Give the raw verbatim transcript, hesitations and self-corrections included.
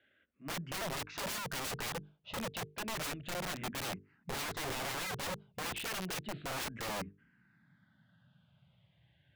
मध्य यक्षगान कलाकार श्री चैतन्य रामचंद्र हेगडे यांच्या गावात यक्षरंगाची सुरुवात झाली.